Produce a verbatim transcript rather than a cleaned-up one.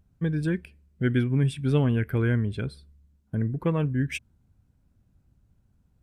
edecek ve biz bunu hiçbir zaman yakalayamayacağız. Hani bu kadar büyük